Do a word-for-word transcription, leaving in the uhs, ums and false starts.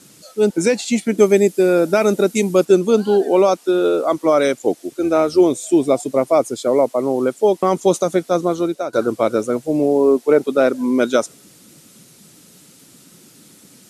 În zece cincisprezece minute a venit, dar între timp bătând vântul, a luat amploare focul. Când a ajuns sus la suprafață și au luat panourile foc, am fost afectați majoritatea din partea asta. Fumul, curentul de aer mergea